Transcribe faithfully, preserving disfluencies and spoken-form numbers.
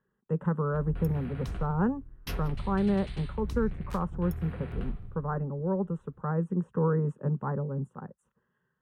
They cover everything under the sun, from climate and culture to crosswords and cooking, providing a world of surprising stories and vital insights.